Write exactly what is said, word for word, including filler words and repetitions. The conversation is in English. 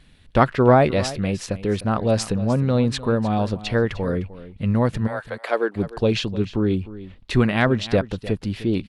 Doctor Wright estimates that there is not less than one million square miles of territory in North America covered with glacial debris to an average depth of fifty feet.